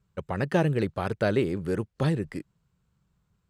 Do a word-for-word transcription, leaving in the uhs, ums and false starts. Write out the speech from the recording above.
பணக்காரங்களை பார்த்தாலே வெறுப்பா இருக்கு.